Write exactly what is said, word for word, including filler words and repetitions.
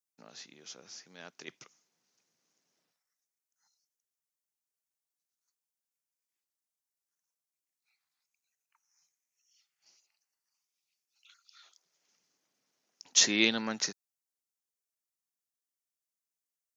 No, así, o sea, sí me da trip. Sí, no manches.